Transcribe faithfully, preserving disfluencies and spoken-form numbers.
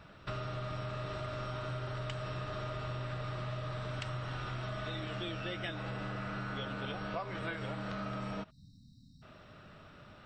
yüzde yüzdeyken görüntülü. Tam yüzde yüz.